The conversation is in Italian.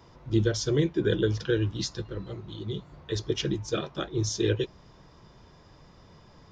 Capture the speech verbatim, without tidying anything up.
Diversamente dalle altre riviste per bambini, è specializzata in serie